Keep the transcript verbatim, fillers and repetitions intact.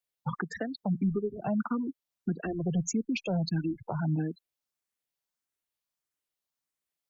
auch getrennt vom übrigen Einkommen, mit einem reduzierten Steuertarif behandelt.